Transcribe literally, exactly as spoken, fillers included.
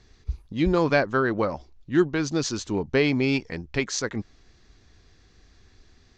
You know that very well. Your business is to obey me and take second.